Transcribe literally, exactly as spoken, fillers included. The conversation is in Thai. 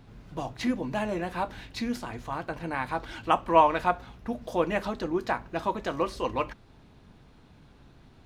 บอกชื่อผมได้เลยนะครับชื่อสายฟ้าตันธนาครับรับรองนะครับทุกคนเนี่ยเขาจะรู้จักแล้วเขาก็จะลดส่วนลด